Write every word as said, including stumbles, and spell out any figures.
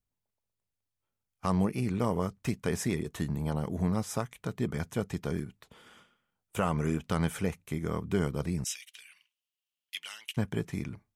Han mår illa av att titta i serietidningarna och hon har sagt att det är bättre att titta ut. Framrutan är fläckig av dödade insekter. Ibland knäpper det till